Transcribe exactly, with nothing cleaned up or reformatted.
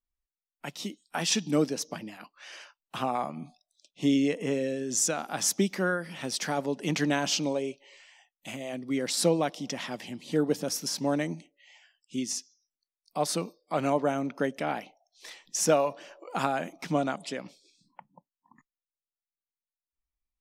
I keep, I should know this by now. Um, he is a speaker, has traveled internationally, and we are so lucky to have him here with us this morning. He's also an all-round great guy. So uh, come on up, Jim.